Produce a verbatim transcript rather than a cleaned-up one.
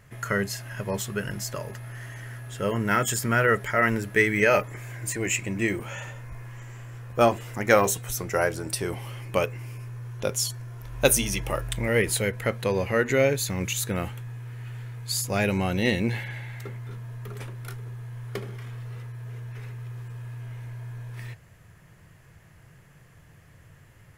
cards have also been installed. So now it's just a matter of powering this baby up and see what she can do. Well, I gotta also put some drives in too, but that's that's the easy part. Alright, so I prepped all the hard drives, so I'm just gonna slide them on in.